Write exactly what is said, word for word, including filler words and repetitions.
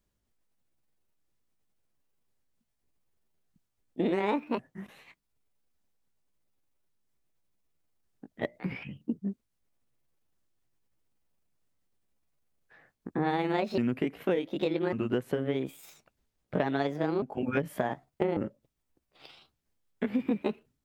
Né? Ah, imagino o que que foi, o que que ele mandou dessa vez. Pra nós vamos conversar.